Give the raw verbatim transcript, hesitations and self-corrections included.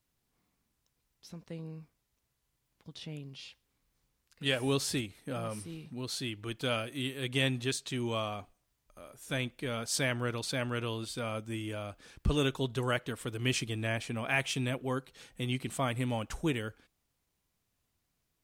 something will change. Yeah, we'll see. Um, we'll see. We'll see. But uh, again, just to uh, uh, thank uh, Sam Riddle. Sam Riddle is uh, the uh, political director for the Michigan National Action Network, and you can find him on Twitter